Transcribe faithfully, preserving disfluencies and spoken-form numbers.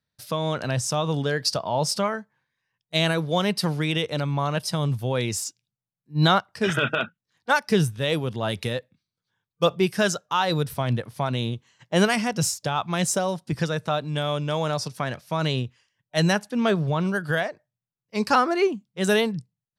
phone and I saw the lyrics to All Star, and I wanted to read it in a monotone voice, not because not because they would like it, but because I would find it funny. And then I had to stop myself because I thought, no, no one else would find it funny. And that's been my one regret in comedy, is I didn't